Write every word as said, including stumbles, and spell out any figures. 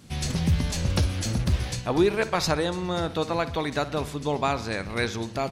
Avui repassarem tota l'actualitat del futbol base, resultats